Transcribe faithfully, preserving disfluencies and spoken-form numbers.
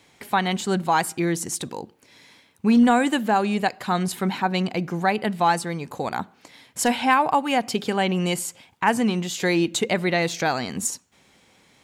financial advice irresistible. We know the value that comes from having a great advisor in your corner. So how are we articulating this as an industry to everyday Australians?